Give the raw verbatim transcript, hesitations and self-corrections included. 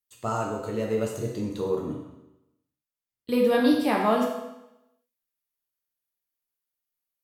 spago che le aveva stretto intorno. Le due amiche a volte